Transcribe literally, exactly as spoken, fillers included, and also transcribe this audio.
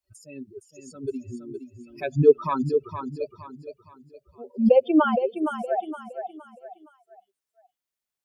Sandwich to somebody who somebody who has no concept, no concept, concept, concept. Vegemite, Vegemite, Vegemite, Vegemite.